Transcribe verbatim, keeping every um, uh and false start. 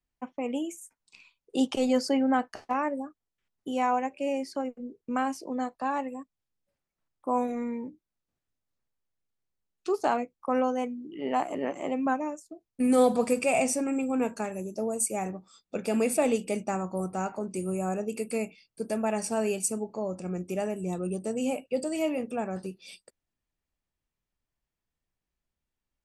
feliz y que yo soy una carga y ahora que soy más una carga con, tú sabes, con lo del la- el, el embarazo. No, porque es que eso no es ninguna carga, yo te voy a decir algo, porque es muy feliz que él estaba cuando estaba contigo y ahora dije que tú te embarazada y él se buscó otra mentira del diablo. Yo te dije, yo te dije bien claro a ti.